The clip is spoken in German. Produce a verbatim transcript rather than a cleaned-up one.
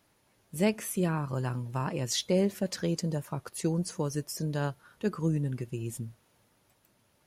Sechs Jahre lang war er stellvertretender Fraktionsvorsitzender der Grünen gewesen.